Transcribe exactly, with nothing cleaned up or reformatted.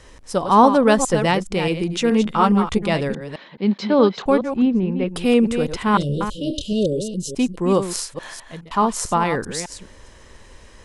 So all the rest of that day they journeyed onward together, until towards evening they came to a town with high towers and steep roofs and tall spires.